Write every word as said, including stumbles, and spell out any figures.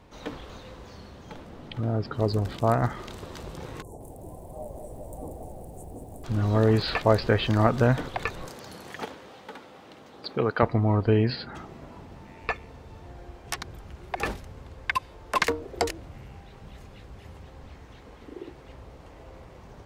That's causing fire. No worries, fire station right there. Let's build a couple more of these.